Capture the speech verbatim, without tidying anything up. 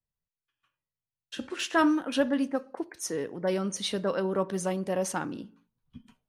"Przypuszczam, że byli to kupcy udający się do Europy za interesami."